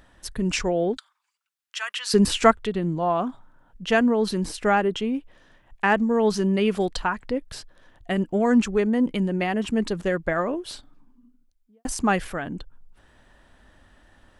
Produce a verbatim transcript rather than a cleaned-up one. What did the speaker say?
It's controlled. Judges instructed in law, generals in strategy, admirals in naval tactics, and orange women in the management of their barrows? Yes, my friend.